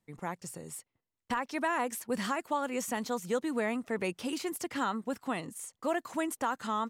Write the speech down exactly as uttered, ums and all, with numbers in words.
practices. Pack your bags with high-quality essentials you'll be wearing for vacations to come with Quince. Go to quince dot com